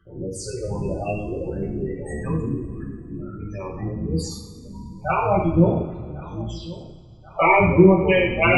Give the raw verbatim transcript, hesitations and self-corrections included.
Let's say on the audio, and how are you doing? I'm doing fantastic.